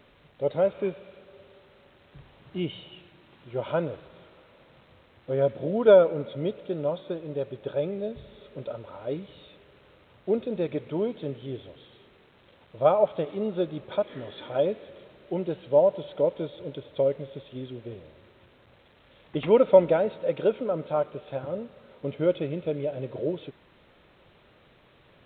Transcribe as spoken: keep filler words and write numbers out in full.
Dort heißt es, ich, Johannes, euer Bruder und Mitgenosse in der Bedrängnis und am Reich und in der Geduld in Jesus, war auf der Insel, die Patmos heißt, um des Wortes Gottes und des Zeugnisses Jesu willen. Ich wurde vom Geist ergriffen am Tag des Herrn und hörte hinter mir eine große